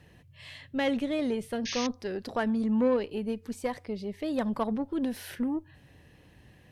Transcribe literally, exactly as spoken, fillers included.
Malgré les cinquante-trois mille mots et des poussières que j'ai fait, il y a encore beaucoup de flou.